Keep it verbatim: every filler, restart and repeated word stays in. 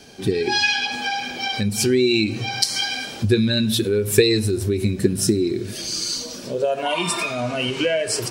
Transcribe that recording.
take. In three dimension, phases we can conceive. Вот одна истина, она является в